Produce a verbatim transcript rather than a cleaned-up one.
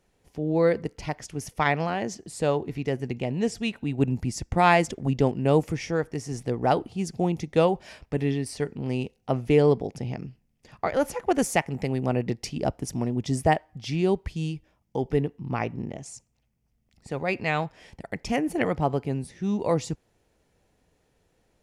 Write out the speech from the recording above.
before the text was finalized. So if he does it again this week, we wouldn't be surprised. We don't know for sure if this is the route he's going to go, but it is certainly available to him. All right, let's talk about the second thing we wanted to tee up this morning, which is that G O P open-mindedness. So right now, there are ten Senate Republicans who are supporting